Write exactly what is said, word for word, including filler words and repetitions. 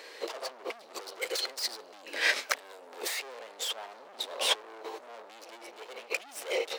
It has been big because the expenses of the uh, fuel and so on is also more these days they have increased that.